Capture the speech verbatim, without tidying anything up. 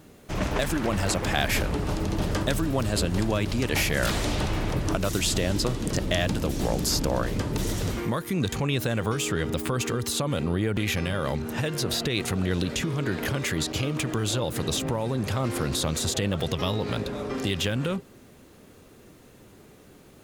Everyone has a passion. Everyone has a new idea to share. Another stanza to add to the world's story. Marking the twentieth anniversary of the First Earth Summit in Rio de Janeiro, heads of state from nearly two hundred countries came to Brazil for the sprawling Conference on Sustainable Development. The agenda?